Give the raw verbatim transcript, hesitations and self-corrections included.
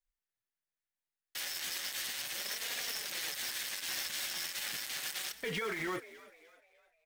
Hey Jody, you're